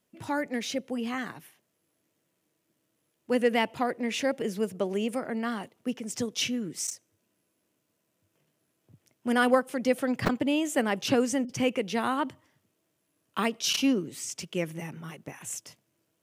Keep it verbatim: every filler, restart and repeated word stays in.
partnership we have, whether that partnership is with a believer or not, we can still choose. When I work for different companies and I've chosen to take a job, I choose to give them my best.